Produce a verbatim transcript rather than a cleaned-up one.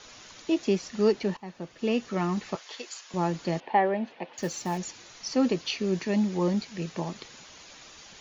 It is good to have a playground for kids while their parents exercise so the children won't be bored.